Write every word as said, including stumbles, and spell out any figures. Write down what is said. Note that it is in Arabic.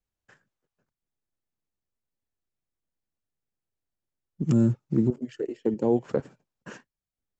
آه، يجوا يش- يشجعوك فعلا.